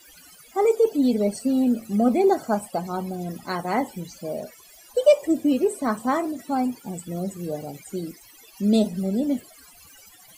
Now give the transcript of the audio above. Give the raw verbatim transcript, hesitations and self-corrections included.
حالا که پیر بشیم مدل خواسته هامون عوض میشه. دیگه تو پیری سفر میخوایم از نوع زیارتی، مهمونی میخوایم.